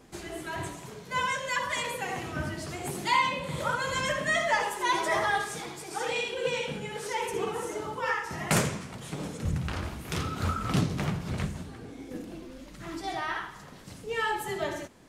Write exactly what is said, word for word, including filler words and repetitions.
Wysłać? Nawet na fejsa nie możesz wysłać. Ej, ona nawet wydać nie może. Ojejku, jejku, nie ruszajcie, bo się popłaczę. Angela? Nie odzywaj się.